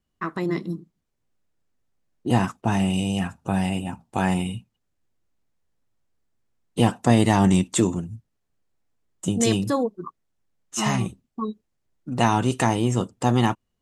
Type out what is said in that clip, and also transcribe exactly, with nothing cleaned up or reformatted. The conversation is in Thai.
อยากไปไหนอยากไปอยากไปอยากไปอยากไปดาวเนปจูนจริงเนปจูนเหรออ๋อๆใช่ดาวที่ไกลที่สุดถ้าไม่นับ